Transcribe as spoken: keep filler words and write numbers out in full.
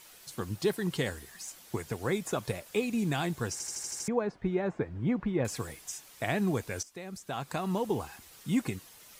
from different carriers with rates up to eighty-nine percent U S P S and U P S rates. And with the Stamps dot com mobile app, you can